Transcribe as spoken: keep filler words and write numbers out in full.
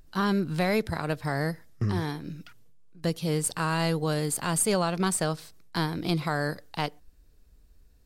I'm very proud of her mm-hmm. um, because I was, I see a lot of myself um, in her at